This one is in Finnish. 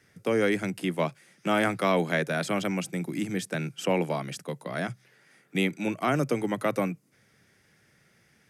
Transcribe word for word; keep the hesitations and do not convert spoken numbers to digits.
toi on ihan kiva, nämä on ihan kauheita ja se on semmoista niinku ihmisten solvaamista koko ajan. Niin mun ainut on, kun mä katon